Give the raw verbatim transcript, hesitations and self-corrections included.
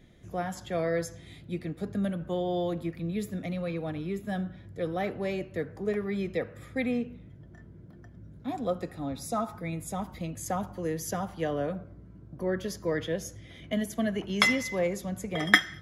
Glass jars, you can put them in a bowl, you can use them any way you want to use them. They're lightweight, they're glittery, they're pretty. I love the colors, soft green, soft pink, soft blue, soft yellow, gorgeous, gorgeous. And it's one of the easiest ways, once again,